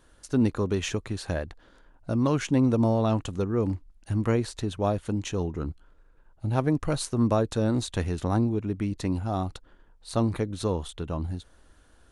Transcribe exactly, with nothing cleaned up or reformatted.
Mister Nickleby shook his head, and motioning them all out of the room, embraced his wife and children, and having pressed them by turns to his languidly beating heart, sunk exhausted on his